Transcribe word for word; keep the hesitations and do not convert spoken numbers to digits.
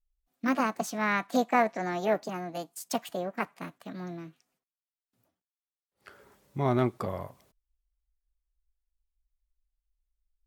まだ私はテイクアウトの容器なのでちっちゃくてよかったって思います。まあなんか